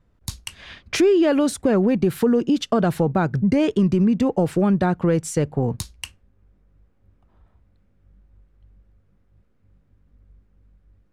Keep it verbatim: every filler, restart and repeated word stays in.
Three yellow square wey dey follow each other for back dey in the middle of one dark red circle.